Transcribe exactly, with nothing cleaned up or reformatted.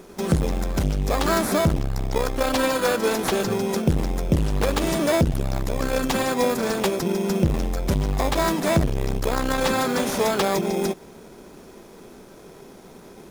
Bangasa, Kotanega Benselu, Yanina, Ulemebo Mengu, Obanga, Kanaya Mishwana.